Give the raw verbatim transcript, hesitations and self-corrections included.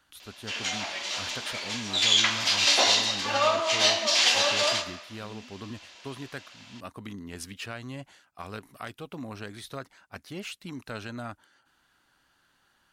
v podstate akoby až tak sa o ňu nezaujíma a stále len behá okolo ako jakých detí alebo podobne. To znie tak akoby nezvyčajne, ale aj toto môže existovať a tiež tým tá žena